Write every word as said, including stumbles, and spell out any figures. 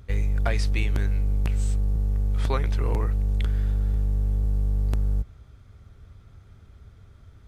a ice beam and f flamethrower.